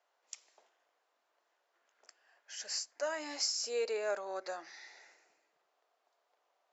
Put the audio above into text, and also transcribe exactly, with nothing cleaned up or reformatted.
шестая серия рода